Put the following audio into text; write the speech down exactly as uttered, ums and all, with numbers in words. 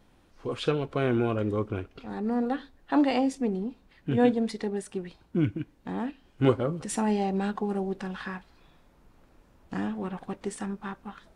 foofu sama point moo la ngoog nag. waaw noonu la xam nga ins bi nii. ñoo jëm si tabaski bi. ah. waaw te sama yaay maa ko war a wutal xaar ah war a xotti sam papa